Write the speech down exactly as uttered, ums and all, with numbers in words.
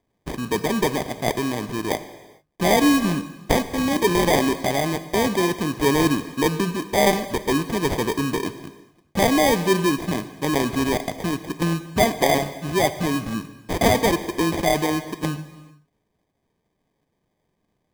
daban-daban a faɗin Najeriya. Tarihi an sanyo da naira ne a ranar ɗaya ga watan Janairu na dubu ɗaya da ɗari tara saba'in da uku. Ta maye gurbin kan na Najeriya a kan kuɗi kan ɗaya zuwa kan biyu, tsadar kuɗin sabon kuɗi